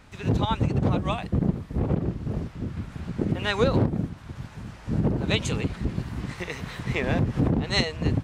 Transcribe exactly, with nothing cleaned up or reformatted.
Give it the time to get the putt right. And they will. Eventually. You know? And then